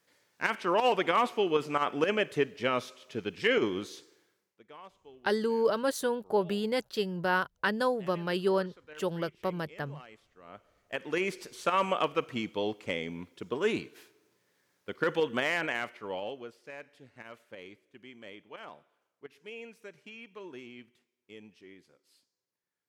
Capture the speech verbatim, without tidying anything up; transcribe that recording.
After all, the gospel was not limited just to the Jews. Alu amasung kobi na chingba anauba mayon chonglakpa matam. At least some of the people came to believe. The crippled man, after all, was said to have faith to be made well, which means that he believed in Jesus.